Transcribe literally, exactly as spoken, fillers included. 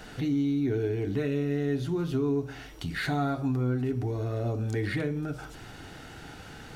Rient les oiseaux qui charment les bois, mais j'aime